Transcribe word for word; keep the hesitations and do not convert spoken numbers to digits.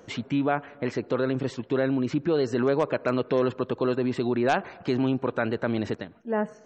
positiva el sector de la infraestructura del municipio, desde luego acatando todos los protocolos de bioseguridad, que es muy importante también ese tema. Las